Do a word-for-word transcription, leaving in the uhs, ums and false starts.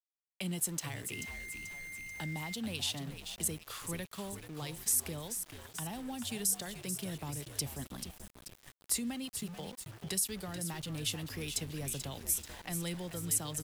in its entirety. Imagination is a critical life skill, and I want you to start thinking about it differently. Too many people disregard imagination and creativity as adults and label themselves